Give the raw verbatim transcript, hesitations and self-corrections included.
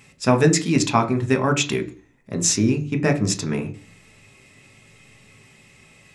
Salvinsky is talking to the Archduke, and see, he beckons to me.